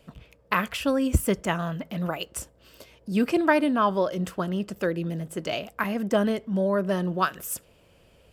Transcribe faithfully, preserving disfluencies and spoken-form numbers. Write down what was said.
Actually sit down and write. You can write a novel in twenty to thirty minutes a day. I have done it more than once.